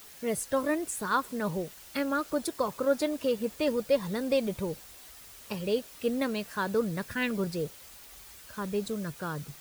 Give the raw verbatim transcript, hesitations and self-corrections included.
Restaurant साफ़ न हो ऐं मां कुझु कॉकरोचनि खे हिते हुते हलंदे ॾिठो। अहिड़े किन में खाधो न खाइणु घुरिजे। खाधे जो नकाद।